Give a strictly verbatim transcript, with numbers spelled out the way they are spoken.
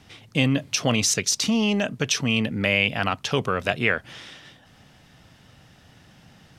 in twenty sixteen between May and October of that year.